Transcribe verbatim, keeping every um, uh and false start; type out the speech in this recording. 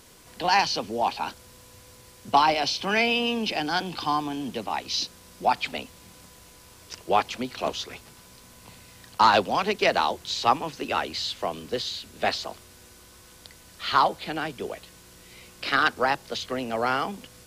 glass of water by a strange and uncommon device. Watch me. Watch me closely. I want to get out some of the ice from this vessel. How can I do it? Can't wrap the string around,